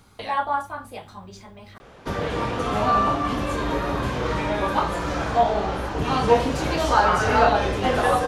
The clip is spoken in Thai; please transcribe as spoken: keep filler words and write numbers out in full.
แล้วบอสฟังเสียงของดิฉันไหมคะโอ้